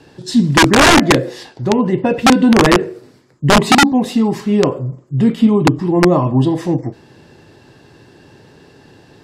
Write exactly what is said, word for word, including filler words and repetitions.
type de blague dans des papillotes de Noël. Donc si vous pensiez offrir deux kilos de poudre noire à vos enfants pour